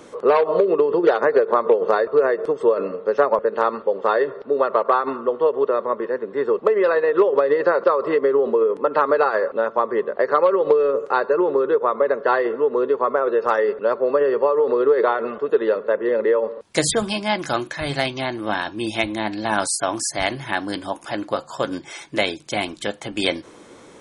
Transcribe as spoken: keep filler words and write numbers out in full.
เรามุ่งดูทุกอย่างให้เกิดความโปร่งใสเพื่อให้ทุกส่วนไปสร้างความเป็นธรรมโปร่งใสมุ่งมั่นปราบปรามลงโทษผู้กระทำความผิดให้ถึงที่สุดไม่มีอะไรในโลกใบนี้ถ้าเจ้าที่ไม่ร่วมมือมันทำไม่ได้นะความผิดไอ้คำว่าร่วมมืออาจจะร่วมมือด้วยความไม่ตั้งใจร่วมมือด้วยความไม่เอาใจใส่และคงไม่ใช่เฉพาะร่วมมือด้วยการทุจริตอย่างแต่เพียงอย่างเดียวกระทรวงแรงงานของไทยรายงานว่ามีแรงงานลาว สองแสนห้าหมื่นหกพัน กว่าคนได้แจ้งจดทะเบียน